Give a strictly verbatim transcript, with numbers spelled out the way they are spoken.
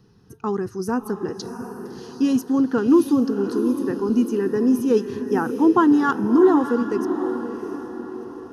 au refuzat să plece. Ei spun că nu sunt mulțumiți de condițiile demisiei, iar compania nu le-a oferit explicații.